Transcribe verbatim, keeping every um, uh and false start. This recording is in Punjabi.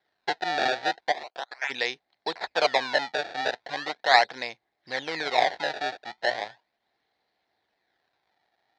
ਮੈਨੇਜਰ ਲਈ ਉੱਚ ਪ੍ਰਬੰਧਨ ਤੇ ਸਮਰਥਨ ਦੀ ਘਾਟ ਨੇ ਮੈਨੂੰ ਨਿਰਾਸ਼ ਮਹਿਸੂਸ ਕੀਤਾ ਹੈ।